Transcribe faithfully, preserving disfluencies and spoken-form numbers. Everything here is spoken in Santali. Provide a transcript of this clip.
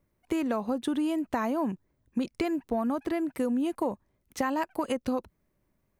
ᱛᱮ ᱞᱚᱦᱚᱡᱩᱨᱤᱭᱮᱱ ᱛᱟᱭᱚᱢ ᱢᱤᱫᱴᱟᱝ ᱯᱚᱱᱚᱛ ᱨᱮᱱ ᱠᱟᱹᱢᱤᱭᱟᱹ ᱠᱚ ᱪᱟᱞᱟᱜ ᱠᱚ ᱮᱛᱚᱦᱚᱵ